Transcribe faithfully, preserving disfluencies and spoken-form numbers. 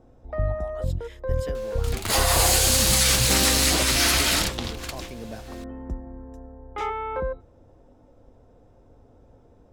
that says, well, I'm talking about